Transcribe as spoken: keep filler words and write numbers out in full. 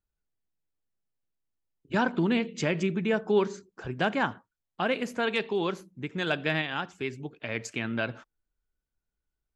यार तूने chat GPT का कोर्स खरीदा क्या? अरे इस तरह के कोर्स दिखने लग गए हैं आज फेसबुक एड्स के अंदर।